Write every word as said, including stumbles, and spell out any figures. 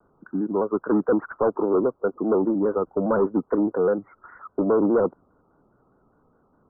que nós acreditamos que está o problema, portanto uma linha já com mais de trinta anos, uma linha